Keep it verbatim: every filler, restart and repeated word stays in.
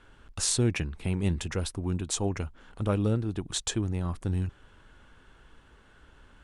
A surgeon came in to dress the wounded soldier, and I learned that it was two in the afternoon.